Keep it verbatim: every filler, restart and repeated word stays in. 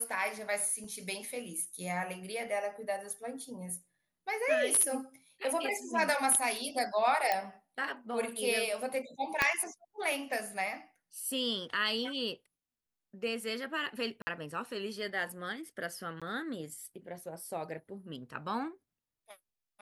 gostar e já vai se sentir bem feliz, que a alegria dela é cuidar das plantinhas. Mas é Ai, isso. É eu vou precisar mesmo. dar uma saída agora, tá bom, porque amiga. eu vou ter que comprar essas suculentas, né? Sim, aí deseja para... parabéns, ó, feliz Dia das Mães para sua mames e para sua sogra por mim, tá bom?